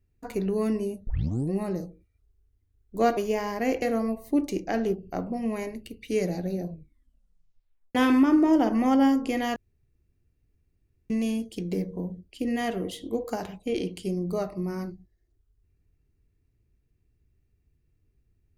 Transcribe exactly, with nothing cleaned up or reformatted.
kilwongo ni ngolo got yare iromo futi alip abongwen ki pyera aryo. Nam ma mol amola gin ni Kideko ki Naroch gukato ki i kin got man.